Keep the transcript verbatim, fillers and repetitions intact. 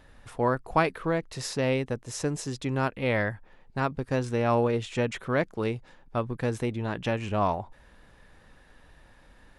Therefore, quite correct to say that the senses do not err, not because they always judge correctly, but because they do not judge at all.